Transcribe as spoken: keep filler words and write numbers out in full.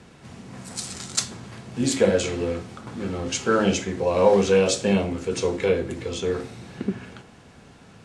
These guys are the, you know, experienced people. I always ask them if it's okay because they're